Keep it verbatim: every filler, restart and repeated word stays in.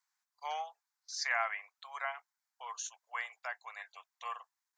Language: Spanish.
o se aventura por su cuenta con el doctor